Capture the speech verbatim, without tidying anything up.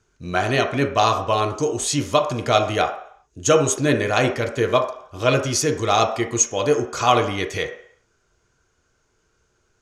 میں نے اپنے باغبان کو اسی وقت نکال دیا جب اس نے نرائی کرتے وقت غلطی سے گلاب کے کچھ پودے اکھاڑ لیے تھے۔